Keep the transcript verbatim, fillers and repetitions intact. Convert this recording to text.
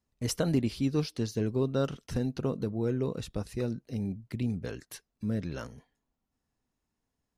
Están dirigidos desde el Goddard Centro de Vuelo Espacial en Greenbelt, Maryland.